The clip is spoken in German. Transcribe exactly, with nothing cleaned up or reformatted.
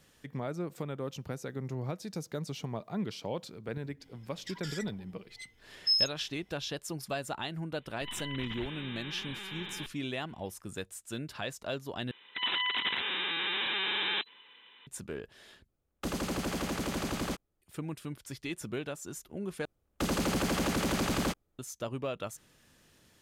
Benedikt Meise von der Deutschen Presseagentur hat sich das Ganze schon mal angeschaut. Benedikt, was steht denn drin in dem Bericht? Ja, da steht, dass schätzungsweise hundertdreizehn Millionen Menschen viel zu viel Lärm ausgesetzt sind. Heißt also eine Dezibel. fünfundfünfzig Dezibel, das ist ungefähr darüber, dass